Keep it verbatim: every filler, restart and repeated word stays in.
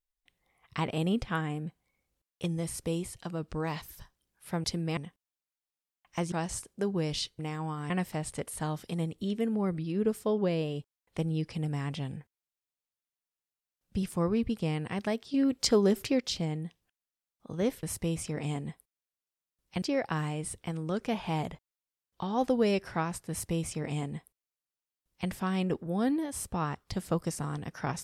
at any time in the space of a breath from to man. As you trust the wish now on manifest itself in an even more beautiful way than you can imagine. Before we begin, I'd like you to lift your chin, lift the space you're in, and your eyes and look ahead all the way across the space you're in, and find one spot to focus on across